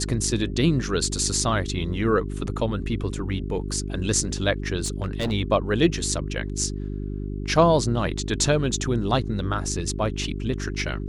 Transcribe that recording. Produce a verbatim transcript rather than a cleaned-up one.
It's considered dangerous to society in Europe for the common people to read books and listen to lectures on any but religious subjects. Charles Knight determined to enlighten the masses by cheap literature.